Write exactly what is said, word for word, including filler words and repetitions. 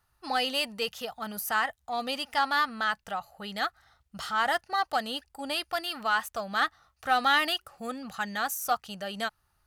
मैले देखेअनुसार अमेरिकामा मात्र होइन, भारतमा पनि कुनै पनि वास्तवमा प्रामाणिक हुन् भन्न सकिँदैन।